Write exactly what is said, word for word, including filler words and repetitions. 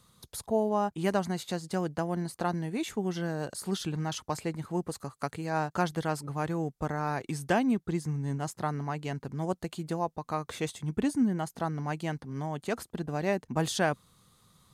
Пскова. Я должна сейчас сделать довольно странную вещь. Вы уже слышали в наших последних выпусках, как я каждый раз говорю про издания, признанные иностранным агентом. Но вот такие дела пока, к счастью, не признаны иностранным агентом, но текст предваряет большая